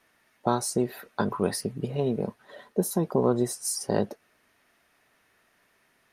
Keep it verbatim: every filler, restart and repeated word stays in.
Passive-aggressive behavior, the psychologist said.